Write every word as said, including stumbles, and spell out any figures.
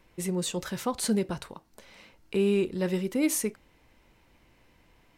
des émotions très fortes, ce n'est pas toi. Et la vérité, c'est que